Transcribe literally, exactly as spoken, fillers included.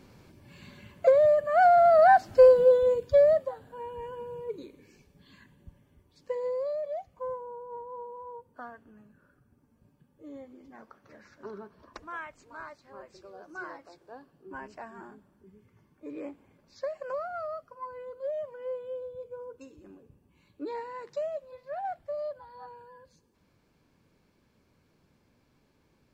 I nas ty dajesz cztery ładnych. Я не знаю, как я шла. Ага. Мать, мать, мать, мать, мать, так, да? Мать, ага. Или сынок мой милый, любимый, не кинешь же ты нас.